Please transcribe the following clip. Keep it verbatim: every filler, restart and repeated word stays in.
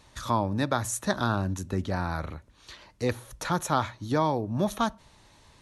خانه بسته اند دگر، افتتح یا مفتح.